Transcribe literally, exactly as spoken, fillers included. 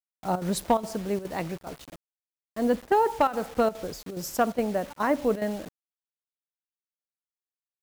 uh, responsibly with agriculture. And the third part of purpose was something that I put in